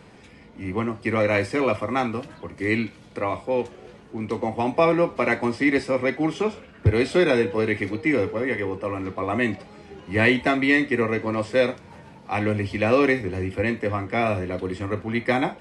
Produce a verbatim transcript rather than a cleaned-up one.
Y bueno, quiero agradecerle a Fernando, porque él trabajó junto con Juan Pablo para conseguir esos recursos, pero eso era del Poder Ejecutivo, después había que votarlo en el Parlamento. Y ahí también quiero reconocer a los legisladores de las diferentes bancadas de la coalición republicana